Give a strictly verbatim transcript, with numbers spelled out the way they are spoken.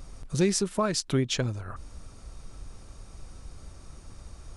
They suffice to each other.